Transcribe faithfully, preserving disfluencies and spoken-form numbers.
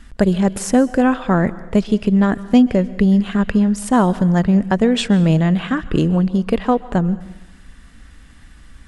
but he had so good a heart that he could not think of being happy himself and letting others remain unhappy when he could help them.